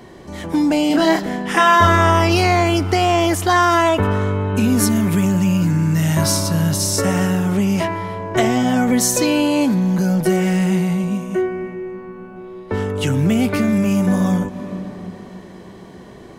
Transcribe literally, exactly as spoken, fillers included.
Baby, higher days like isn't really necessary every single day. You're making me more